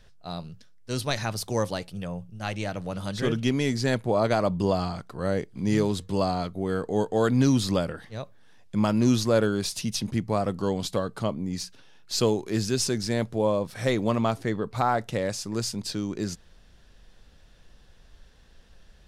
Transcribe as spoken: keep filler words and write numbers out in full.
Um, those might have a score of like, you know, ninety out of one hundred. So to give me an example, I got a blog, right? Neo's blog where, or, or a newsletter. Yep. And my newsletter is teaching people how to grow and start companies. So is this an example of, hey, one of my favorite podcasts to listen to is